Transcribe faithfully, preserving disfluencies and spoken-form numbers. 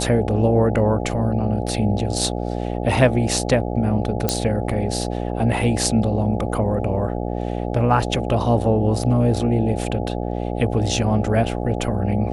out the lower door turned on its hinges. A heavy step mounted the staircase and hastened along the corridor. The latch of the hovel was noisily lifted. It was Jondrette returning.